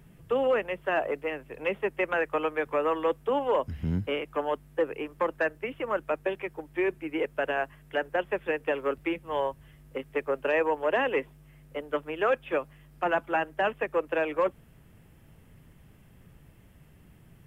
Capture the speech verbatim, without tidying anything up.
tuvo en esa en ese tema de Colombia-Ecuador, lo tuvo uh-huh. eh, como te, importantísimo el papel que cumplió y pidió para plantarse frente al golpismo este, contra Evo Morales en dos mil ocho, para plantarse contra el golpe